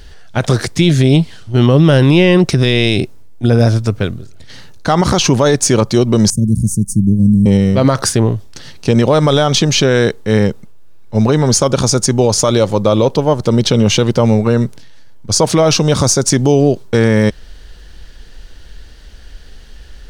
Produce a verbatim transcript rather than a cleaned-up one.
אטרקטיבי ומאוד מעניין כדי לדעת לטפל בזה. כמה חשובה יצירתיות במשרד יחסי ציבור? במקסימום. כי אני רואה מלא אנשים שאומרים, המשרד יחסי ציבור עושה לי עבודה לא טובה, ותמיד שאני יושב איתם אומרים, בסוף לא היה שום יחסי ציבור